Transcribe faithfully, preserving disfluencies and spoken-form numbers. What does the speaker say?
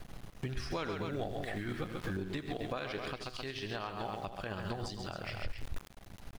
Une fois le mou en cuve, le débourbage est pratiqué généralement après un enzymage.